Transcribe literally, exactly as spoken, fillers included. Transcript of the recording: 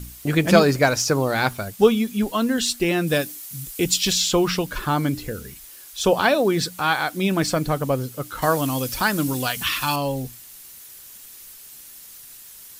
You can tell you, he's got a similar affect. Well, you, you understand that it's just social commentary. So I always, I, me and my son talk about this, uh, Carlin all the time, and we're like, how